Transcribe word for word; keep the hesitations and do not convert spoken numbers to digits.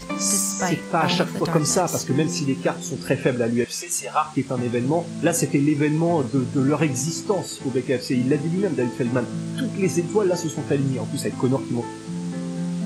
C'est pas à chaque fois comme ça, parce que même si les cartes sont très faibles à l'U F C, c'est rare qu'il y ait un événement. Là, c'était l'événement de, de leur existence au B K F C. Il l'a dit lui-même, David Feldman. Toutes les étoiles, là, se sont alignées. En plus, avec Conor qui monte